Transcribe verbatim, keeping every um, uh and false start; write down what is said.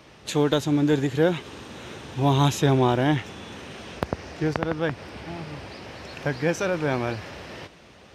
छोटा सा मंदिर दिख रहा है, वहाँ से हम आ रहे हैं। क्यों शरद भाई, थक गए शरद भाई हमारे?